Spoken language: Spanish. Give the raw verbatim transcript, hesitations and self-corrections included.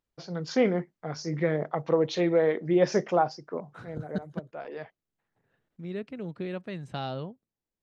en el cine, así que aproveché y ve- vi ese clásico en la gran pantalla. Mira que nunca hubiera pensado.